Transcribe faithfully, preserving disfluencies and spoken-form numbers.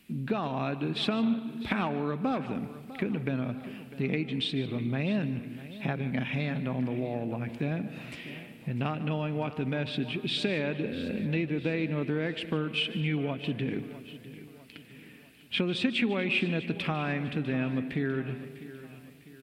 God, some power above them. Couldn't have been a, the agency of a man having a hand on the wall like that. And not knowing what the message said, neither they nor their experts knew what to do. So the situation at the time to them appeared